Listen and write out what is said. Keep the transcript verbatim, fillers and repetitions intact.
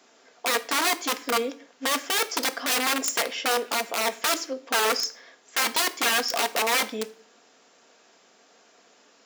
Alternatively, refer to the comments section of our Facebook post for details of our gift.